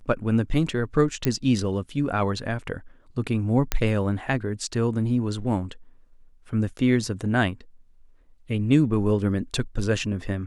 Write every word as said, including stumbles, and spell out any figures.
But when the painter approached his easel a few hours after, looking more pale and haggard still than he was wont, from the fears of the night, a new bewilderment took possession of him.